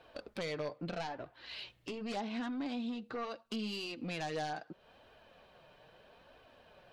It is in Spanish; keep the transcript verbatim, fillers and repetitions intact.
pero raro. Y viajes a México y mira, ya